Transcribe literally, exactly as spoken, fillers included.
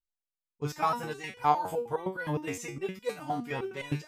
Wisconsin is a powerful program with a significant home field advantage